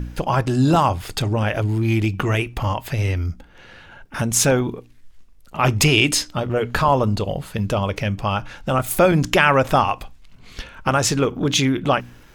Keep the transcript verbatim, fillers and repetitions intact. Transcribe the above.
thought I'd love to write a really great part for him. And so I did. I wrote Karlendorf in Dalek Empire. Then I phoned Gareth up and I said, look, would you like